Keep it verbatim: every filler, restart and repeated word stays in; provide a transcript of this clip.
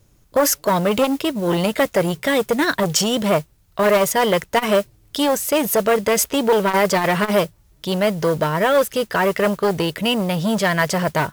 उस कॉमेडियन के बोलने का तरीका इतना अजीब है और ऐसा लगता है कि उससे जबरदस्ती बुलवाया जा रहा है कि मैं दोबारा उसके कार्यक्रम को देखने नहीं जाना चाहता।